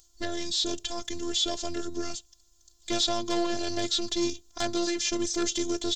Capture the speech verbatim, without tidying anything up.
Marion said, talking to herself under her breath. Guess I'll go in and make some tea. I believe she'll be thirsty with us.